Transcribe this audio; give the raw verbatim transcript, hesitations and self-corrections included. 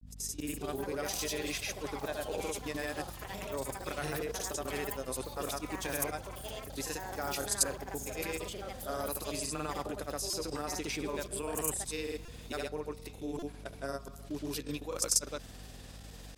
Sílu ještě podobně do Prahy představili do hospodářský přehled výsledka České republiky. Tato významná aplikace se u nás těší velké pozornosti jak politiků, úředníků, expertů